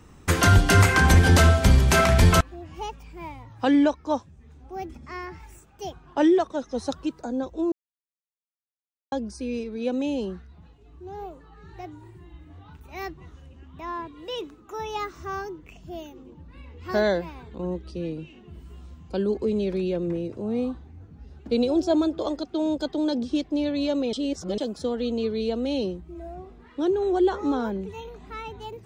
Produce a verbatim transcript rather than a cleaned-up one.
You hit her. Hala ka. With a stick. Hala ka, kasakit ana. Um. Si Ria May. No, the, the, the big kuya hug him. Hug her. Her. Okay. Kaluoy ni Ria May. Uy. Tiniunsa man to ang katong katong nag-hit ni Ria May. She's sorry ni Ria May. No. Nganong wala man?